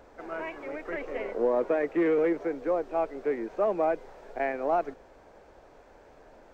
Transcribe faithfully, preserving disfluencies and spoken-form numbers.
Thank you. We appreciate it. Well, thank you. We've enjoyed talking to you so much, and lots of